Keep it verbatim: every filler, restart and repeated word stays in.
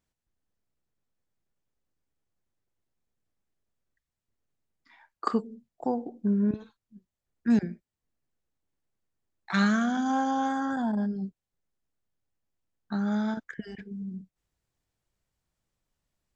극고, 음, 음. 아, 아, 그,